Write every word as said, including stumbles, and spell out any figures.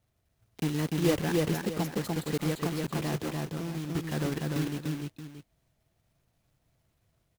En la Tierra, este compuesto sería considerado un indicador